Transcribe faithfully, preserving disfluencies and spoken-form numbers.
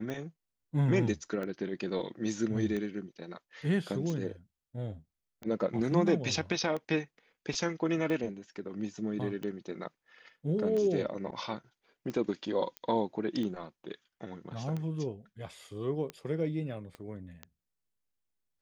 麺うん麺でうん。作られてるけど、水も入れうん。れるみたいなえー、すごいね。感じで、うん。なんかあ、そんな布でペシャペのがあるんだ。シャペ、ペシャンコになれるんですけど、水も入れれあ、るみたいな感じで、おお、あの、は、見たときは、ああ、これいいなって思いましなたね。るほど。いや、すごい。それが家にあるのすごいね。